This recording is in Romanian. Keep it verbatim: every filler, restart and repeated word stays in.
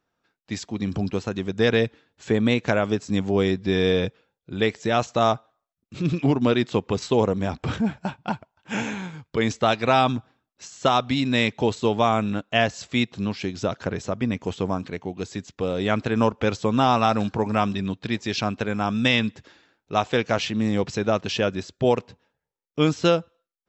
discut din punctul ăsta de vedere. Femei care aveți nevoie de lecția asta, urmăriți-o pe soră mea pe, pe Instagram, Sabine Kosovan Asfit, nu știu exact care e Sabine Kosovan, cred că o găsiți pe, e antrenor personal, are un program de nutriție și antrenament, la fel ca și mine, e obsedată și ea de sport, însă